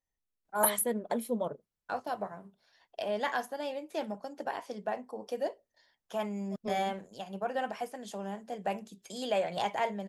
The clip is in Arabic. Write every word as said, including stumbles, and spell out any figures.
اه. احسن الف مره. اه طبعا. آه لا اصل انا يا بنتي لما كنت بقى في البنك وكده كان مم. آه يعني برضه انا بحس ان شغلانه البنك تقيله، يعني اتقل من